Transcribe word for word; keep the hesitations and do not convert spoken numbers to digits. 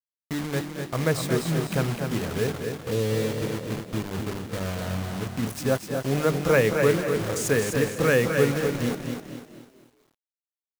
ha messo in cantiere notizia un prequel, una serie prequel di